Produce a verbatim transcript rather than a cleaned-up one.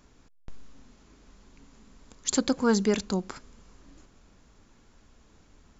что такое сбер топ